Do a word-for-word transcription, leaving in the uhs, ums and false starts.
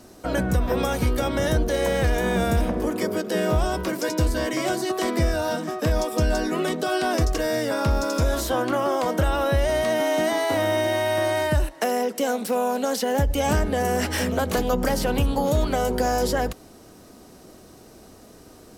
Conectamos mágicamente, porque P T O perfecto sería si te quedas debajo de la luna y todas las estrellas. Besarnos otra vez. El tiempo no se detiene, no tengo presión ninguna que se